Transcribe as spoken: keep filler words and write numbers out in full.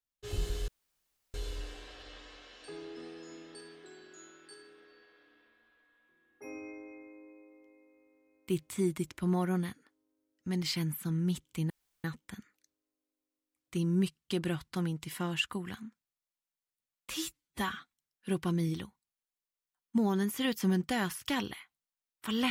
Det är tidigt på morgonen, men det känns som mitt i natten. Det är mycket bråttom in till förskolan. Titta, ropar Milo. Månen ser ut som en dödskalle. Vad